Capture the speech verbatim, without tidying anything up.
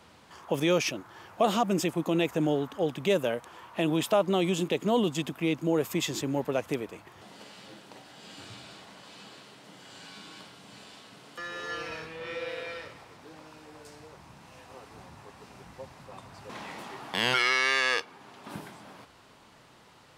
of the ocean. What happens if we connect them all, all together and we start now using technology to create more efficiency, more productivity?